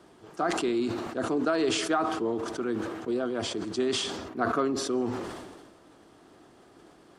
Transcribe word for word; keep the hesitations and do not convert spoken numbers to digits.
takiej, jaką daje światło, które pojawia się gdzieś na końcu